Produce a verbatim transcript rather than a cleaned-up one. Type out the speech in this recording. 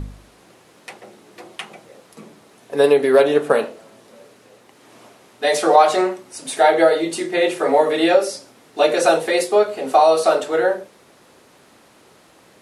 and then it'll be ready to print. Thanks for watching. Subscribe to our YouTube page for more videos. Like us on Facebook and follow us on Twitter.